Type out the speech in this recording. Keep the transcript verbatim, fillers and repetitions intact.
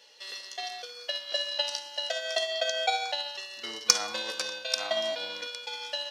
ดูน้ำดูน้ำ